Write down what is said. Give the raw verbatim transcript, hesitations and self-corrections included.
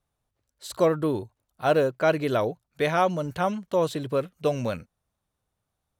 स्कर्दु आरो कारगिलाव बेहा मोनथाम तहसिलफोर दंमोन।